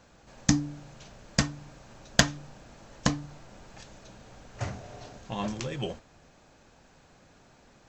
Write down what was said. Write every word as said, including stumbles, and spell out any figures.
on the label.